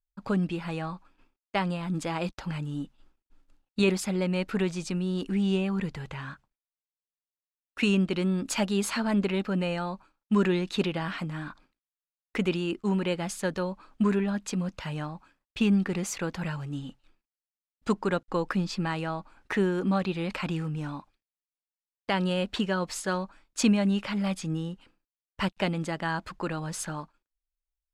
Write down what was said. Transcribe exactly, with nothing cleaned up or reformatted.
곤비하여 땅에 앉아 애통하니 예루살렘의 부르짖음이 위에 오르도다. 귀인들은 자기 사환들을 보내어 물을 기르라 하나 그들이 우물에 갔어도 물을 얻지 못하여 빈 그릇으로 돌아오니 부끄럽고 근심하여 그 머리를 가리우며 땅에 비가 없어 지면이 갈라지니 밭 가는 자가 부끄러워서